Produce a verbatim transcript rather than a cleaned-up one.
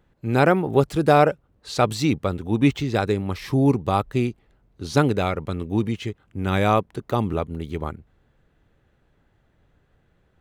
نرم ؤتھرٕ دار سبزی بند گوبی چھِ زیادٕ مشہوٗر باقٕے زنٛگہٕ دار بند گوبی چھِ نایاب تہٕ کم لَبنہٕ یِوان۔